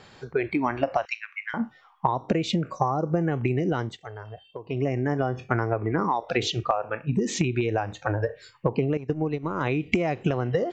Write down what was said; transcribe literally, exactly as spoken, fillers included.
Twenty ஒன்ல பார்த்தீங்க அப்படின்னா ஆப்ரேஷன் கார்பன் அப்படின்னு லான்ச் பண்ணாங்க. ஓகேங்களா, என்ன லான்ச் பண்ணாங்க அப்படின்னா ஆப்ரேஷன் கார்பன். இது சிபிஐ லான்ச் பண்ணது. ஓகேங்களா, இது மூலிமா ஐடி ஆக்டில் வந்து